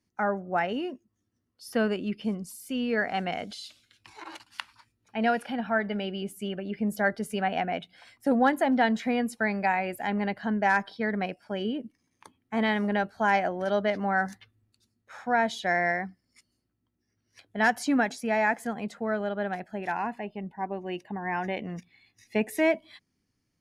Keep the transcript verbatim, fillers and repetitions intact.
are white so that you can see your image. I know it's kind of hard to maybe see, but you can start to see my image. So once I'm done transferring, guys, I'm going to come back here to my plate and I'm going to apply a little bit more pressure, but not too much. See, I accidentally tore a little bit of my plate off. I can probably come around it and fix it.